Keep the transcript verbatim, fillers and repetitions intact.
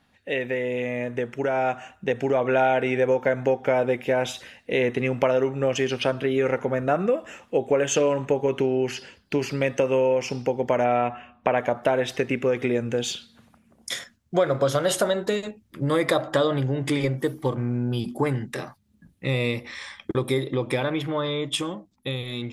eh, de, de, pura, de puro hablar y de boca en boca de que has eh, tenido un par de alumnos y esos han ido recomendando? ¿O cuáles son un poco tus, tus métodos un poco para, para captar este tipo de clientes? Bueno, pues honestamente no he captado ningún cliente por mi cuenta. Eh, lo que, lo que ahora mismo he hecho, eh,